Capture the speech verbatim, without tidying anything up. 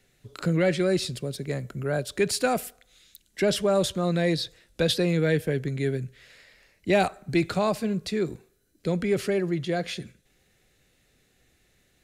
Congratulations once again. Congrats. Good stuff. Dress well, smell nice. Best day of your life I've been given. Yeah, be confident too. Don't be afraid of rejection.